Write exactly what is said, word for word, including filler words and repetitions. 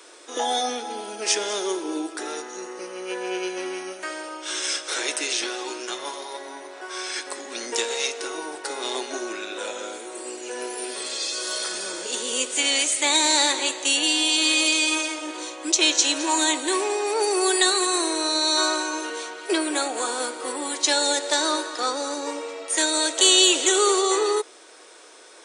uống rượu cần hai tay rượu nó cuốn chạy tàu có một lần từ sai tim chỉ chỉ muốn nu nó nu nó qua cô cho tao có